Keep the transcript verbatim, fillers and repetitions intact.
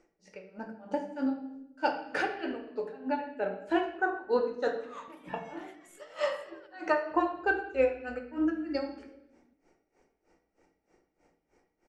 確かに、なんか私その、か彼らのこと考えてたら、最初からこうできちゃって、なんかなんかこの子たちがなんかこんな風に起き